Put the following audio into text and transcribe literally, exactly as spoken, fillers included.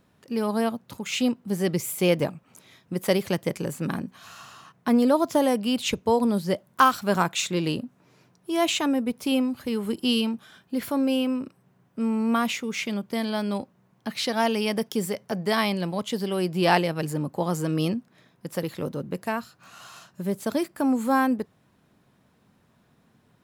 לעורר תחושים, וזה בסדר, וצריך לתת לזמן. אני לא רוצה להגיד שפורנו זה אך ורק שלילי, יש שם היבטים חיוביים, לפעמים משהו שנותן לנו הכשרה לידע, כי זה עדיין, למרות שזה לא אידיאלי, אבל זה מקור הזמין, וצריך להודות בכך. וצריך כמובן